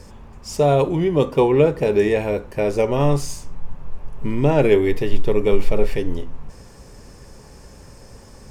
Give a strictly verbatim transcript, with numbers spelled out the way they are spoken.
sa umima Kaolack aɗa yaha Casamance ma rewe tacitorgal Farafenni